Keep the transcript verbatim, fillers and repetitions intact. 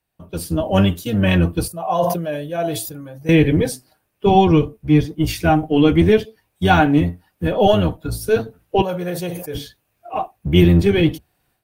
noktasına on iki, M noktasına altı M yerleştirme değerimiz doğru bir işlem olabilir. Yani O noktası olabilecektir. Birinci ve ikinci